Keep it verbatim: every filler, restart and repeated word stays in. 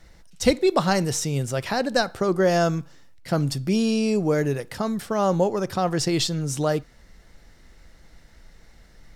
Take me behind the scenes. Like, how did that program come to be? Where did it come from? What were the conversations like?